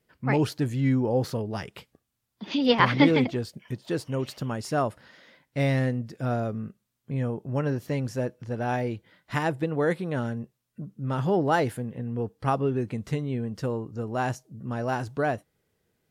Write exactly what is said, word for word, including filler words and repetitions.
right. most of you also like. Yeah. So I'm really just, it's just notes to myself. And, um, you know, one of the things that, that I have been working on my whole life and, and will probably continue until the last, my last breath